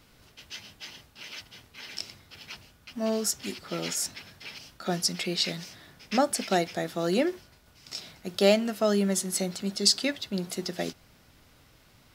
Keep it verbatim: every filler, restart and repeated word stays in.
Moles equals concentration multiplied by volume. Again, the volume is in centimetres cubed, we need to divide.